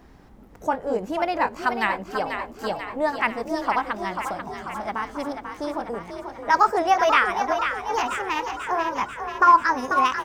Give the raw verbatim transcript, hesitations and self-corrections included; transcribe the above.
คนอื่นที่ไม่ได้แบบทำงานเกี่ยวเกี่ยวเรื่องกันคือพี่เขาก็ทำงานส่วนของเขาแต่ว่าพี่พี่คนอื่นเราก็คือเรียกไปด่าแล้วไปด่าเนี่ยใช่ไหมเออแบบตองเอาอย่างนี้อีกแล้ว